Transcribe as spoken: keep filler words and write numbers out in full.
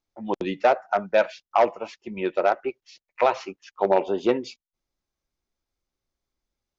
comoditat envers altres quimioteràpics clàssics com els agents